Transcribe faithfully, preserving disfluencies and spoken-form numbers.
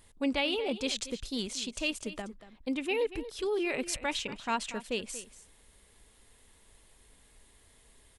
When Diana dished the peas, she tasted them, and a very peculiar expression crossed her face.